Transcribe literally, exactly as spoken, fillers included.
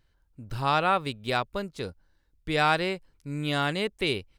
धारा विज्ञापन च प्यारे ञ्याणे ते